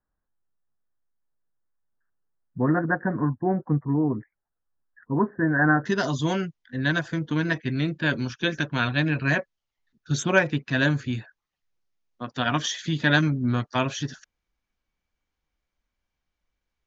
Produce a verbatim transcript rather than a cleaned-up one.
بقول لك ده كان ألبوم كنترول. بص انا كده اظن ان انا فهمت منك ان انت مشكلتك مع اغاني الراب في سرعة الكلام فيها. ما بتعرفش في كلام، ما بتعرفش تفهم.